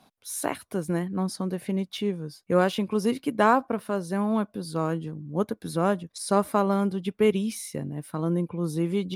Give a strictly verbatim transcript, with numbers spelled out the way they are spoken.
certas, né, não são definitivas. Eu acho inclusive que dá pra fazer um episódio um outro episódio, só falando de perícia, né, falando inclusive de